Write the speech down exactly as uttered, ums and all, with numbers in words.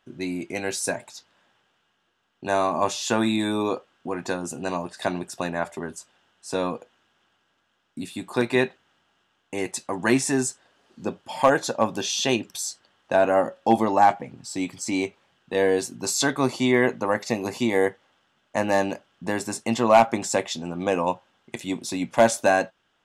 the intersect. Now I'll show you what it does, and then I'll kind of explain afterwards. So if you click it, it erases the part of the shapes that are overlapping. So you can see there's the circle here, the rectangle here, and then there's this interlapping section in the middle. If you so you press that,